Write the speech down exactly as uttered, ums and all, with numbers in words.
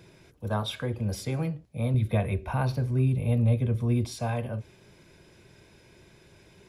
without scraping the ceiling. And you've got a positive lead and negative lead side of